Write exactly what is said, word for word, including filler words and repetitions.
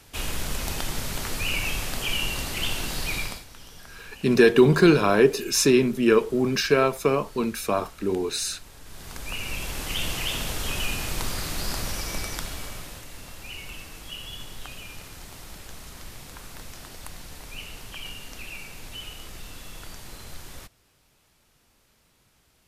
In der Dunkelheit sehen wir unschärfer und farblos.